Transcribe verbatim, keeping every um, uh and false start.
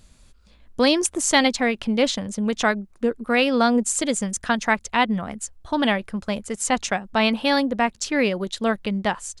blames the sanitary conditions in which our gray-lunged citizens contract adenoids, pulmonary complaints, et cetera by inhaling the bacteria which lurk in dust.